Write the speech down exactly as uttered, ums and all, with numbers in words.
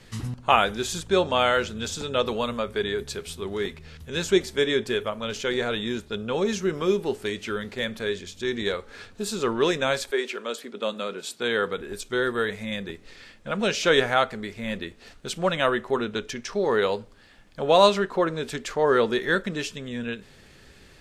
Hi, this is Bill Myers, and this is another one of my video tips of the week. In this week's video tip, I'm going to show you how to use the noise removal feature in Camtasia Studio. This is a really nice feature. Most people don't notice there, but it's very, very handy. And I'm going to show you how it can be handy. This morning I recorded a tutorial, and while I was recording the tutorial, the air conditioning unit